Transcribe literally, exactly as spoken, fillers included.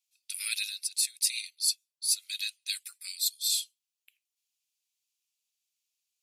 divided into two teams, submitted their proposals.